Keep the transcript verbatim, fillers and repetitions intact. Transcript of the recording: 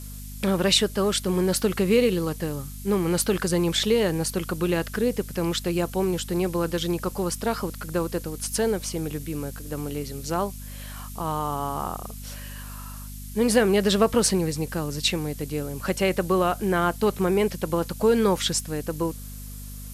в расчет того, что мы настолько верили Лателло, ну, мы настолько за ним шли, настолько были открыты, потому что я помню, что не было даже никакого страха, вот когда вот эта вот сцена всеми любимая, когда мы лезем в зал, а, ну, не знаю, у меня даже вопроса не возникало, зачем мы это делаем, хотя это было на тот момент, это было такое новшество, это был